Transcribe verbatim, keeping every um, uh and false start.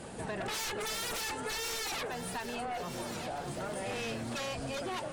pero pensamiento, eh, que ella